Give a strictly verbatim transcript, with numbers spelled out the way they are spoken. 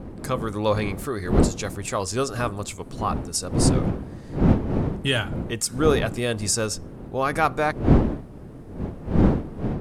cover the low-hanging fruit here, which is Jeffrey Charles. He doesn't have much of a plot this episode. Yeah. It's really, at the end, he says, well, I got back...